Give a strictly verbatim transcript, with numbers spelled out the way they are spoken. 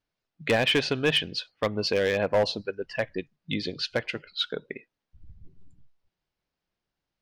Gaseous emissions from this area have also been detected using spectroscopy.